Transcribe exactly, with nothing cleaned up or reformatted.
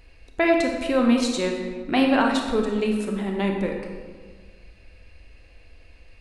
Spirit of pure mischief, Maeve Ash pulled a leaf from her notebook.